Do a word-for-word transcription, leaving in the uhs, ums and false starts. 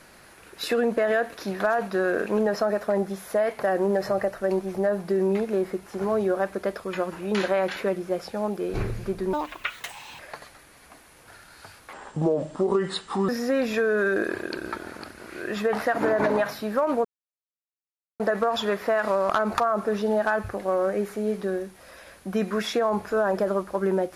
sur une période qui va de mille neuf cent quatre-vingt-dix-sept à mille neuf cent quatre-vingt-dix-neuf deux mille, et effectivement il y aurait peut-être aujourd'hui une réactualisation des, des données. Bon, pour exposer, je, je vais le faire de la manière suivante. Bon, d'abord, je vais faire un point un peu général pour essayer de déboucher un peu un cadre problématique.